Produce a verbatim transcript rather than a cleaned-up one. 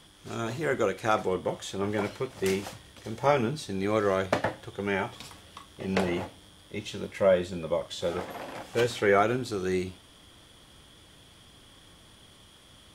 Uh, here I've got a cardboard box, and I'm going to put the components in the order I took them out in the each of the trays in the box. So the first three items are the